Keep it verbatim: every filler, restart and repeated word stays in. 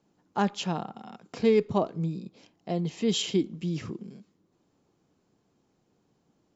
Acar Clay Pot Mee and fish head Bee Hoon